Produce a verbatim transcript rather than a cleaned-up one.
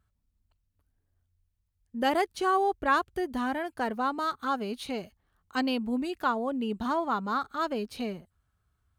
દરજ્જાઓ પ્રાપ્ત ધારણ કરવામાં આવે છે અને ભૂમિકાઓ નિભાવવામાં આવે છે.